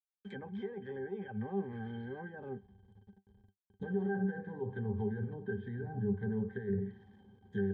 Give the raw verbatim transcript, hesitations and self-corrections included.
que no quiere que le digan, ¿no? Yo, ya... no, yo respeto lo que los gobiernos decidan, yo creo que